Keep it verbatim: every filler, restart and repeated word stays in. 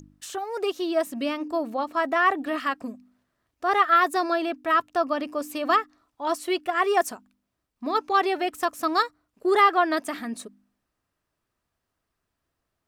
वर्षौँदेखि यस ब्याङ्कको वफादार ग्राहक हुँ, तर आज मैले प्राप्त गरेको सेवा अस्वीकार्य छ। म पर्यवेक्षकसँग कुरा गर्न चाहन्छु!